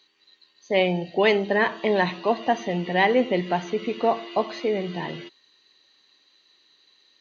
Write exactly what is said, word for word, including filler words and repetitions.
Se encuentra en las costas centrales del Pacífico occidental.